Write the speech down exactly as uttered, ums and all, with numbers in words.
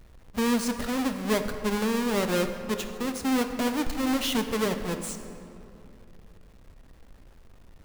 There is a kind of rook below water which holds me up every time I shoot the rapids.